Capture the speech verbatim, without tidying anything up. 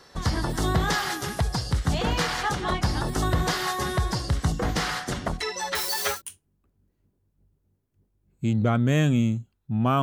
Ìgbà mẹ́rin márùn-ún